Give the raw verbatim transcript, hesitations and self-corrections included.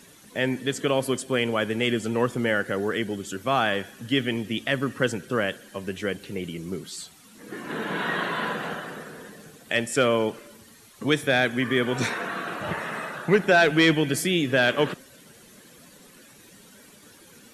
And this could also explain why the natives in North America were able to survive, given the ever-present threat of the dread Canadian moose. And so, with that, we'd be able to, with that, we'd be able to see that, okay,